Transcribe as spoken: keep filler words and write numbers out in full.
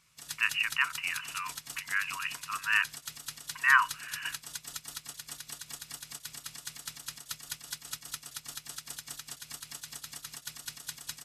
That shipped out to you, so congratulations on that. Now,